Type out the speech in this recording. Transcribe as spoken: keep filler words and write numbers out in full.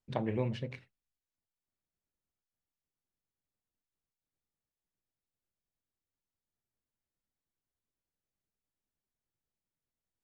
انتوا عاملين لهم مشاكل.